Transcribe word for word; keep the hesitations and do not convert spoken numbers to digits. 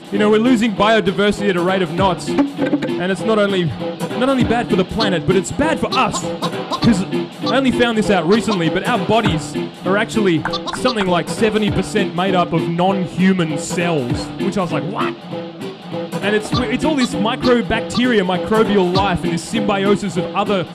You know, we're losing biodiversity at a rate of knots, and it's not only not only bad for the planet, but it's bad for us. Because I only found this out recently, but our bodies are actually something like seventy percent made up of non-human cells, which I was like, what? And it's it's all this microbacteria, microbial life, and this symbiosis of other